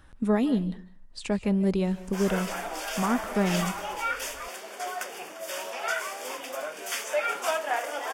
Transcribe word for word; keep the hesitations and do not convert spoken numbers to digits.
Vrain, struck in Lydia, the widow. Mark Vrain.